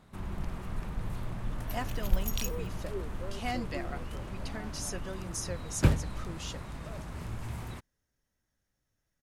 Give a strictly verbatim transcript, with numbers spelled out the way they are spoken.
After a lengthy refit, "Canberra" returned to civilian service as a cruise ship.